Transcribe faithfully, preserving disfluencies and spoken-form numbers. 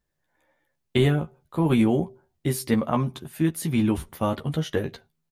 Er Choriot ist dem Amt für Zivilluftfahrt unterstellt.